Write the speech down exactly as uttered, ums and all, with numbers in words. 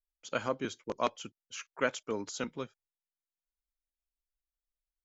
A hobbyist will opt to scratch build simply.